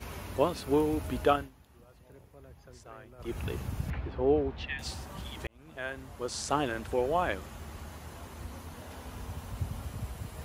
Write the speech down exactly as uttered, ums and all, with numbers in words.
Once we'll be done, he sighed deeply. His whole chest heaving, and was silent for a while.